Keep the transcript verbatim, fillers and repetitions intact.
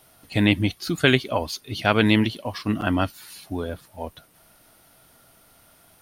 Kenne ich mich zufällig aus, ich habe nämlich auch schon einmal, fuhr er fort.